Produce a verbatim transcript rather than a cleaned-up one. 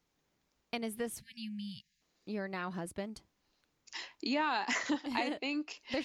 And is this when you meet your now husband? Yeah, I think